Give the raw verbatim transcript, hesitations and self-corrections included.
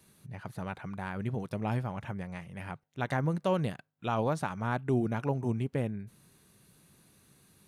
นะครับสามารถทำได้วันนี้ผมจะเล่าให้ฟังว่าทำยังไงนะครับหลักการเบื้องต้นเนี่ยเราก็สามารถดูนักลงทุนที่เป็น